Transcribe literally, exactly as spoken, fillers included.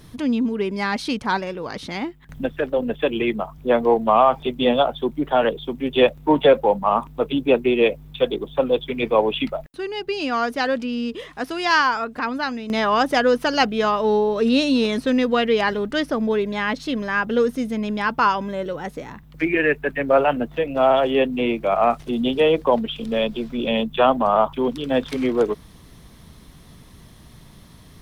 တူညီမှုတွေများရှိထားလဲလို့ပါရှင်နှစ်ဆက်သုံးနှစ်ဆက်လေးမှာရန်ကုန်မှာ စီ ပီ အမ် ကအဆိုပြုထားတဲ့အဆိုပြုချက် project ပေါ်မှာမပြီးပြတ်သေးတဲ့ချက်တွေကိုဆက်လက်ဆွေးနွေးသွားဖို့ရှိပါတယ်ဆွေးနွေးပြီးရင်ရောဆရာတို့ဒီအစိုးရခေါင်းဆောင်တွေနဲ့ရောဆရာတို့ဆက်လက်ပြီးတော့ဟိုအရင်အရင်ဆွေးနွေးပွဲတွေရလို့တွေ့ဆုံမှုတွေများရှိမလားဘယ်လိုအစီအစဉ်တွေများပါအောင်မလဲလို့ပါဆရာပြီးခဲ့တဲ့စက်တင်ဘာလ၂၅ရက်နေ့ကဒီငြိမ်းချမ်းရေးကော်မရှင်နဲ့ ဒီ ပီ အမ် ကြားမှာကြိုညှိနှိုင်းဆွေးနွေးပွဲကို